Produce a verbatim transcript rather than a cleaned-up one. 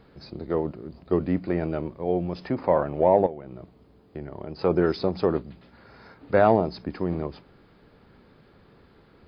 to go go deeply in them, almost too far, and wallow in them, you know. And so there's some sort of balance between those